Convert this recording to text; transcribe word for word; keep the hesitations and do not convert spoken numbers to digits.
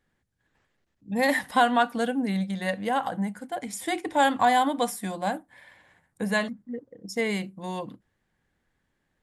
Ve parmaklarımla ilgili ya ne kadar e, sürekli parm ayağıma basıyorlar. Özellikle şey bu